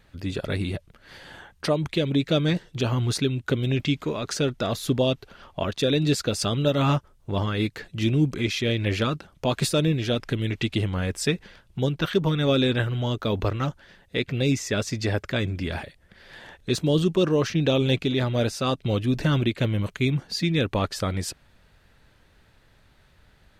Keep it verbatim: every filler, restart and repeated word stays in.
दी जा रही है। ट्रंप के अमेरिका में जहां मुस्लिम कम्युनिटी को अक्सर तासुबात और चैलेंजेस का सामना रहा, वहां एक जनूब एशियाई निजात पाकिस्तानी निजात कम्युनिटी की हिमायत से मुंतखब होने वाले रहनुमा का उभरना एक नई सियासी जहत का इंदिया है। इस मौजू पर रोशनी डालने के लिए हमारे साथ मौजूद हैं अमेरिका में मुकीम सीनियर पाकिस्तानी